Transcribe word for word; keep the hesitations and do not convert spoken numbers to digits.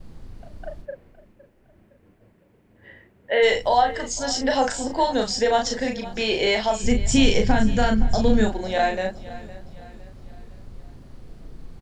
Ee, o arkadaşına şimdi haksızlık olmuyor mu? Süleyman Çakır gibi bir e, Hazreti Efendi'den alamıyor bunu yani.